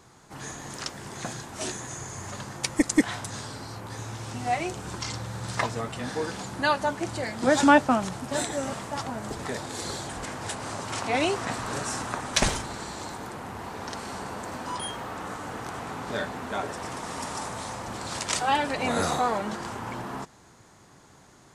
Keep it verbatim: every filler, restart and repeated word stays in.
You ready? Is it on camcorder? No, it's on picture. Where's my phone? Don't do it. That one. Okay. Ready? Yes. There, got it. I have it in this phone.